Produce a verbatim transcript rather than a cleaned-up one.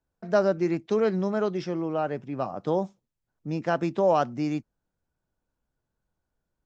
ha dato addirittura il numero di cellulare privato. Mi capitò addirittura